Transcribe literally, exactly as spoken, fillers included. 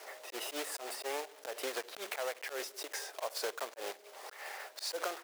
This is something that is a key characteristic of the company. The second